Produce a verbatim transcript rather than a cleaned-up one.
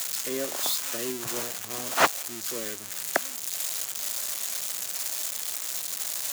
else stays that hot and forever.